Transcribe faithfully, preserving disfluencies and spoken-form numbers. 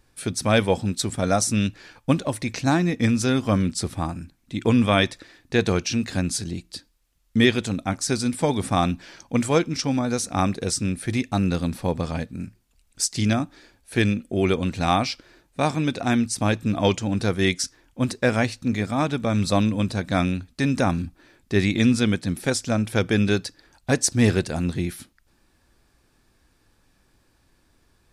für zwei Wochen zu verlassen und auf die kleine Insel Röm zu fahren, die unweit der deutschen Grenze liegt. Merit und Axel sind vorgefahren und wollten schon mal das Abendessen für die anderen vorbereiten. Stina, Finn, Ole und Lars waren mit einem zweiten Auto unterwegs und erreichten gerade beim Sonnenuntergang den Damm, der die Insel mit dem Festland verbindet, als Merit anrief.